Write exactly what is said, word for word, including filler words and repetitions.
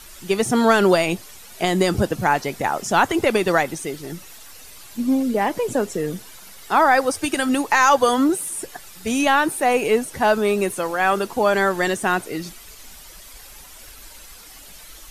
give it some runway, and then put the project out. So I think they made the right decision. Mm-hmm. Yeah, I think so too. All right. Well, speaking of new albums, Beyonce is coming. It's around the corner. Renaissance is